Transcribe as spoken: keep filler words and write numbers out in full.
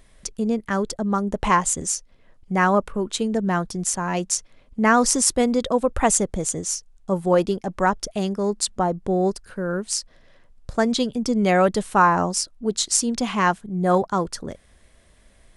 in and out among the passes, now approaching the mountain sides, now suspended over precipices, avoiding abrupt angles by bold curves, plunging into narrow defiles which seem to have no outlet.